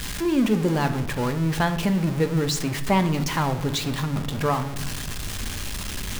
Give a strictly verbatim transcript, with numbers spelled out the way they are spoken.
When we entered the laboratory, we found Kennedy vigorously fanning a towel which he'd hung up to dry.